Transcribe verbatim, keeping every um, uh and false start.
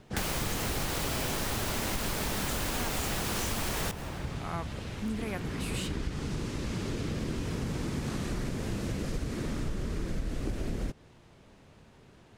А, невероятных ощущений.